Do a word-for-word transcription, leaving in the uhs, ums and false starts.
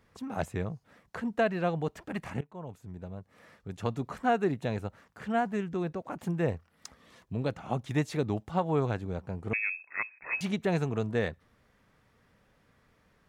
하지 마세요. 큰딸이라고 뭐 특별히 다를 건 없습니다만 저도 큰아들 입장에서 큰아들도 똑같은데 뭔가 더 기대치가 높아 보여가지고 약간 그런 식 입장에서는 그런데